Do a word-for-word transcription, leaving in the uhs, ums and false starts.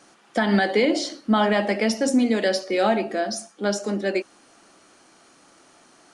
Tanmateix, malgrat aquestes millores teòriques, les contradiccions